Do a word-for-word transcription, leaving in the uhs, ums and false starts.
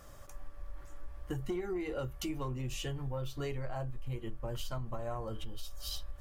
The theory of devolution was later advocated by some biologists.